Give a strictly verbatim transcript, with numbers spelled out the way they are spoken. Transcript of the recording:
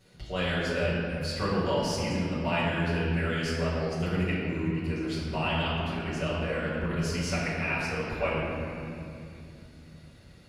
players that have struggled all season in the minors at various levels, they're going to get moved because there's some buying opportunities out there, and we're going to see second halves that are quite